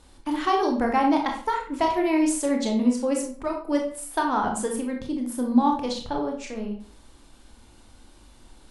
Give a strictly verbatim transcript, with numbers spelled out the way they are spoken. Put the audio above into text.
At Heidelberg, I met a fat veterinary surgeon whose voice broke with sobs as he repeated some mawkish poetry.